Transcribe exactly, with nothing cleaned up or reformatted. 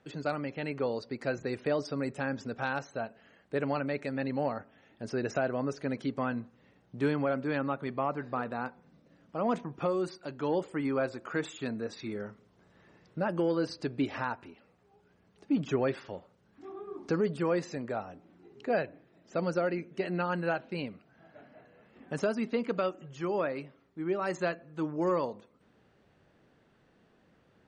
I don't make any goals because they failed so many times in the past that they didn't want to make them anymore. And so they decided, well, I'm just going to keep on doing what I'm doing. I'm not going to be bothered by that. But I want to propose a goal for you as a Christian this year. And that goal is to be happy, to be joyful, to rejoice in God. Good. Someone's already getting on to that theme. And so as we think about joy, we realize that the world,